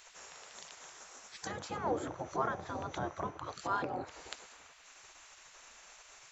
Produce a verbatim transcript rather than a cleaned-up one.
Включи музыку город золотой пробка парень.